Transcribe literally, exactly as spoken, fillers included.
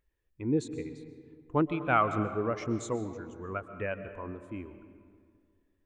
In this case, twenty thousand of the Russian soldiers were left dead upon the field.